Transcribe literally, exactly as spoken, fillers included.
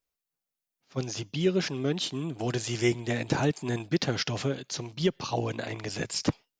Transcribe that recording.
Von sibirischen Mönchen wurde sie wegen der enthaltenen Bitterstoffe zum Bierbrauen eingesetzt.